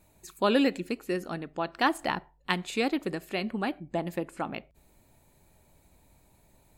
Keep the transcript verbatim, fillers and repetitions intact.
Follow Little Fixes on your podcast app and share it with a friend who might benefit from it.